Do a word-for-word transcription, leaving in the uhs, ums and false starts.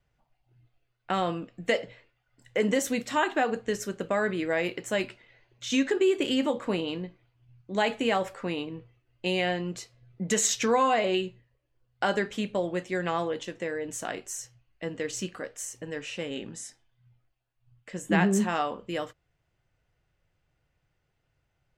Um, that, and this, we've talked about with this, with the Barbie, right? It's like, you can be the evil queen, like the elf queen, and destroy other people with your knowledge of their insights and their secrets and their shames. Because that's mm-hmm. how the elf